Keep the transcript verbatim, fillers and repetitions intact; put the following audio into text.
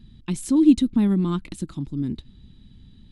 I saw he took my remark as a compliment.